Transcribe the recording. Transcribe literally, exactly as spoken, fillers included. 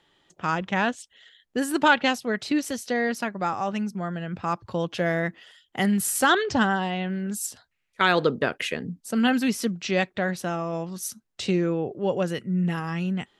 podcast. This is the podcast where two sisters talk about all things Mormon and pop culture, and sometimes child abduction. Sometimes we subject ourselves to, what was it, nine